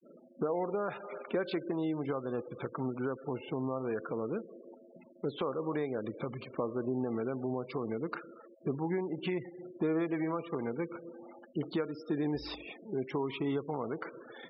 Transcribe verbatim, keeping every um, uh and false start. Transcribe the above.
Ve orada gerçekten iyi mücadele etti. Takımı güzel pozisyonlar da yakaladı. Ve sonra buraya geldik. Tabii ki fazla dinlemeden bu maçı oynadık. Ve bugün iki devreli bir maç oynadık. İlk yarı istediğimiz çoğu şeyi yapamadık.